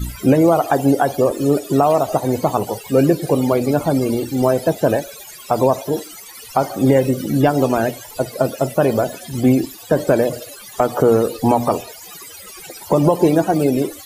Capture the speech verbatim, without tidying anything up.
lañ war a aj ñu aj ko la war a sax ñu saxal ko loolu lépp kon mooy li nga xam ne ni mooy tegtale ak waxtu ak léegi njàng ma rek ak ak ak tariba di tegtale ak mokkal kon bokk yi nga xam ne ni